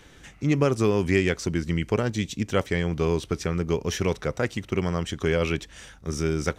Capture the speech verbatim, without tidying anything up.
i nie bardzo wie, jak sobie z nimi poradzić i trafiają do specjalnego ośrodka, taki, który ma nam się kojarzyć z zakładem